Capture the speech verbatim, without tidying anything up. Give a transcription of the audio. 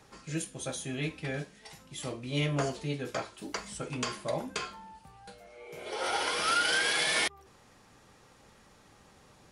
juste pour s'assurer qu'il soit bien monté de partout, qu'il soit uniforme.